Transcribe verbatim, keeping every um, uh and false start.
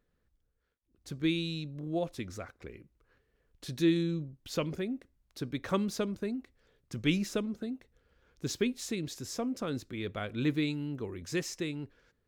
To be what exactly? To do something? To become something? To be something? The speech seems to sometimes be about living or existing,